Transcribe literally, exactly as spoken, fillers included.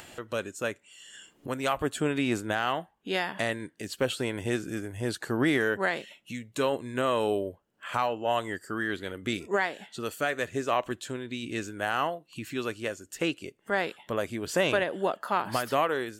But it's like when the opportunity is now, yeah, and especially in his in his career, right? You don't know how long your career is going to be. Right. So the fact that his opportunity is now, he feels like he has to take it. Right. But like he was saying. But at what cost? My daughter is